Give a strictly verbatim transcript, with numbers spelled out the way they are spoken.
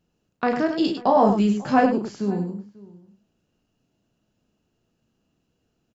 I can't eat all of this Kalguksu